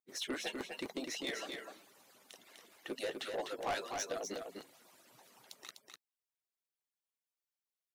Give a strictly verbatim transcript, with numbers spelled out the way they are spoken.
extrusion techniques here to get all the pylons down.